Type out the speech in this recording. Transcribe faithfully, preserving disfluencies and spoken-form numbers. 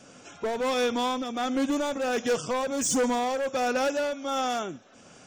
بابا امام من میدونم رگ خواب شما رو بلدم من.